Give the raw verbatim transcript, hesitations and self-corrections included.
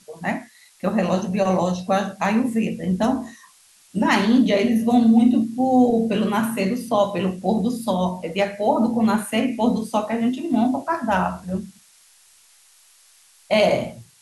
né? Que é o relógio biológico Ayurveda. Então, na Índia, eles vão muito por, pelo nascer do sol, pelo pôr do sol. É de acordo com o nascer e pôr do sol que a gente monta o cardápio. É,